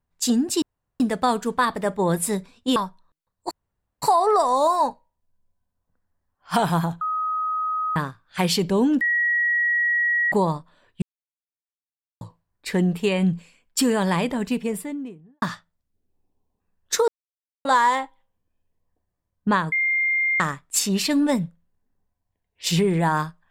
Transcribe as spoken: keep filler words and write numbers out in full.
紧紧地抱住爸爸的脖子，一咬，好冷。哈哈哈，啊，还是冬过，春天就要来到这片森林了。春来？马啊齐声问。是啊，